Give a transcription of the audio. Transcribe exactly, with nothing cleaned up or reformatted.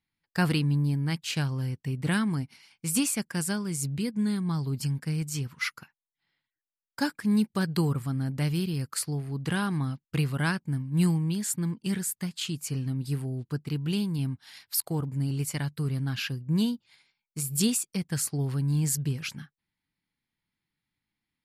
Ко времени начала этой драмы здесь оказалась бедная молоденькая девушка. Как ни подорвано доверие к слову «драма» превратным, неуместным и расточительным его употреблением в скорбной литературе наших дней, здесь это слово неизбежно.